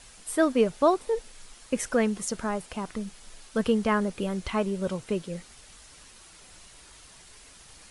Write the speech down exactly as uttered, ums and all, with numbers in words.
Sylvia Fulton? Exclaimed the surprised captain, looking down at the untidy little figure.